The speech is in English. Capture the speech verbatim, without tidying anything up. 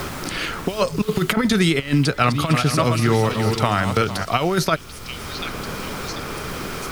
Well, look, we're coming to the end, and I'm conscious of your, your time, but I always like